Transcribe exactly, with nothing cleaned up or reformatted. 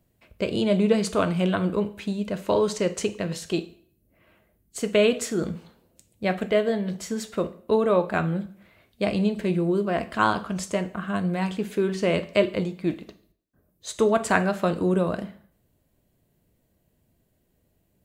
da en af lytterhistorierne handler om en ung pige, der forudser ting, der vil ske. Tilbage i tiden. Jeg er på daværende tidspunkt otte år gammel. Jeg er inde i en periode, hvor jeg græder konstant og har en mærkelig følelse af, at alt er ligegyldigt. Store tanker for en otteårig.